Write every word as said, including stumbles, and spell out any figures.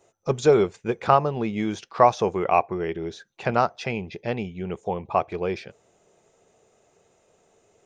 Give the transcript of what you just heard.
Observe that commonly used crossover operators cannot change any uniform population.